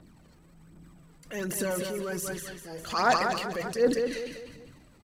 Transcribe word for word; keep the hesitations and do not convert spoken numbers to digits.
And so he was caught and convicted